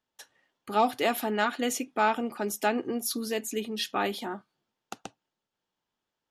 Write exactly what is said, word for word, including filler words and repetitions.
Braucht er vernachlässigbaren konstanten zusätzlichen Speicher.